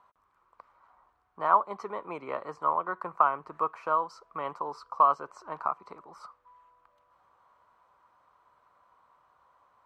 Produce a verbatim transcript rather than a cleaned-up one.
Now intimate media is no longer confined to bookshelves, mantels, closets, and coffee tables.